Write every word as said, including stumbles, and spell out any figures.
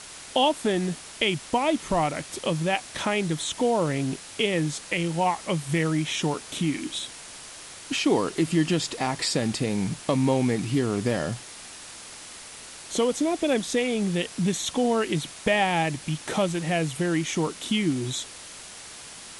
Often, a byproduct of that kind of scoring is a lot of very short cues. Sure, if you're just accenting a moment here or there. So it's not that I'm saying that the score is bad because it has very short cues.